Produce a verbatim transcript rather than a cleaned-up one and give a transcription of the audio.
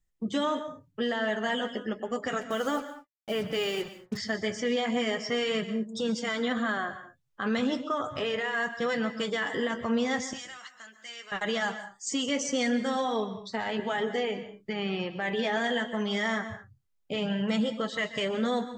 Yo, la verdad, lo, que, lo poco que recuerdo eh, de, o sea, de ese viaje de hace quince años a, a México era que, bueno, que ya la comida sí era bastante variada. Sigue siendo, o sea, igual de, de variada la comida en México, o sea, que uno